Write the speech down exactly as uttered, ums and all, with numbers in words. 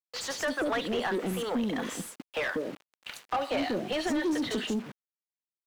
just doesn't like the unseemliness here. Oh yeah, he's an institution.